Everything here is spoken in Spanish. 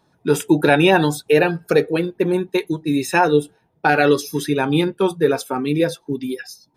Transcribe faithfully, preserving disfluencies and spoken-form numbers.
Los ucranianos eran frecuentemente utilizados para los fusilamientos de las familias judías.